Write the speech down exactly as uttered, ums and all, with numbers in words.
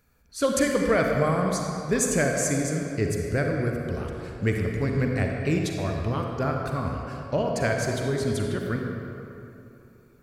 So take a breath, moms. This tax season, it's better with Block. Make an appointment at h r block dot com. All tax situations are different.